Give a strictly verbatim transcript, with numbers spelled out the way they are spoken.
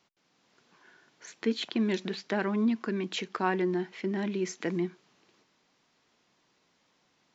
стычки между сторонниками чекалина финалистами